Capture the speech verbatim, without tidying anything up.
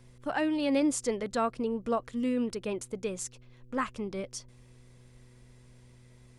For only an instant the darkening block loomed against the disk, blackened it.